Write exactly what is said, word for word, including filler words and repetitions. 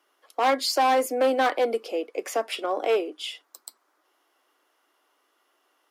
Large size may not indicate exceptional age.